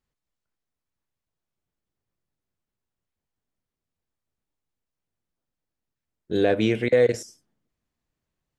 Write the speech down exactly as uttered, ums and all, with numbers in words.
La birria es,